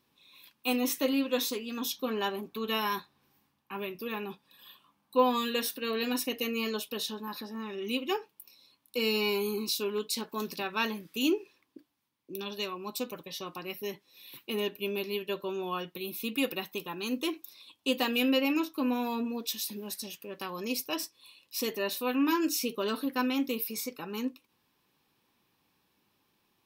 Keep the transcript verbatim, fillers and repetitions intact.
En este libro seguimos con la aventura, aventura no, con los problemas que tenían los personajes en el libro, en su lucha contra Valentín. No os digo mucho porque eso aparece en el primer libro como al principio prácticamente. Y también veremos cómo muchos de nuestros protagonistas se transforman psicológicamente y físicamente